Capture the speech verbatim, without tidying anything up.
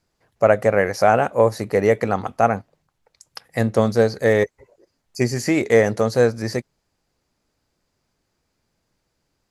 para que regresara o si quería que la mataran. Entonces, eh, sí, sí, sí, eh, entonces dice